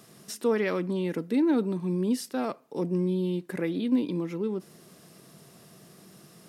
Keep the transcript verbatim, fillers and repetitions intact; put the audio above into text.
Історія однієї родини, одного міста, однієї країни і, можливо,